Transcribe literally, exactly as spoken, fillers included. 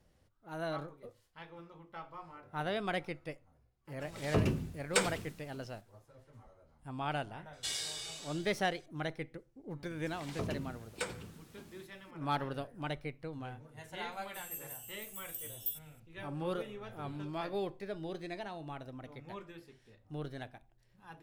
ಅದ ಹಾಗೆ ಒಂದು ಹುಟ್ಟಹಬ್ಬ ಮಾಡಿ ಅದವೇ ಮಡಕಿಟ್ಟೆ ಎರಡು ಎರಡೂ ಮಡಕಿಟ್ಟೆ ಅಲ್ಲ ಸರ್, ಮಾಡಲ್ಲ. ಒಂದೇ ಸಾರಿ ಮಡಕಿಟ್ಟು ಹುಟ್ಟಿದ ದಿನ ಒಂದೇ ಸಾರಿ ಮಾಡಿಬಿಡ್ದು ಮಾಡಿಬಿಡ್ದು ಮಡಕಿಟ್ಟು ಮೂರು ಮಗು ಹುಟ್ಟಿದ ಮೂರು ದಿನಕ್ಕೆ ನಾವು ಮಾಡೋದು ಮಡಕಿಟ್ಟು ಮೂರು ದಿನಕ್ಕೆ